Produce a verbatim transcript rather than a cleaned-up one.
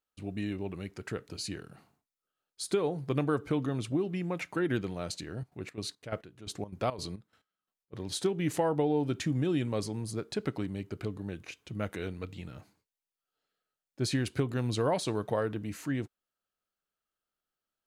will be able to make the trip this year. Still, the number of pilgrims will be much greater than last year, which was capped at just one thousand, but it'll still be far below the two million Muslims that typically make the pilgrimage to Mecca and Medina. This year's pilgrims are also required to be free of